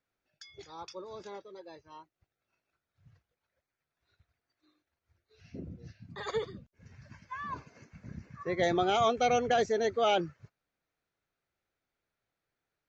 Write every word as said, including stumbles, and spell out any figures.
Sa punuon sa nato na guys ha. Sige, mga ontaron guys, ini kuan.